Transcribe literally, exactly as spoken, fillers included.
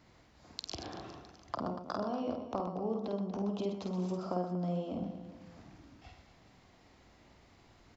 какая погода будет в выходные